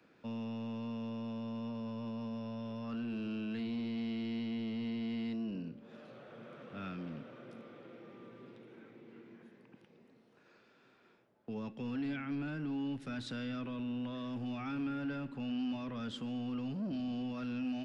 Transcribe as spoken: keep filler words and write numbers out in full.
وقل اعملوا فسيرى الله عملكم ورسوله والمؤمنين